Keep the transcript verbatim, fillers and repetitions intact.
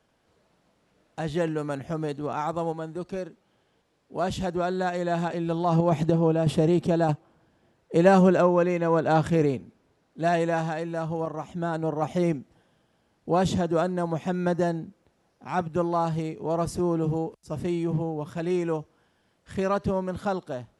أجل من حمد وأعظم من ذكر، وأشهد أن لا إله إلا الله وحده لا شريك له، إله الأولين والآخرين، لا إله إلا هو الرحمن الرحيم، وأشهد أن محمدًا عبد الله ورسوله صفيه وخليله، خيرته من خلقه،